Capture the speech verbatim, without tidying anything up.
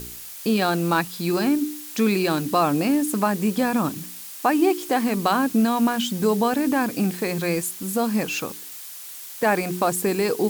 ایان مکیوئن، جولیان بارنز و دیگران. و یک دهه بعد نامش دوباره در این فهرست ظاهر شد. در این فاصله او